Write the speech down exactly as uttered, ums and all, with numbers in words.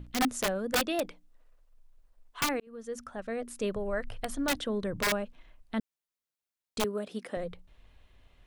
And so they did. Harry was as clever at stable work as a much older boy, and do what he could.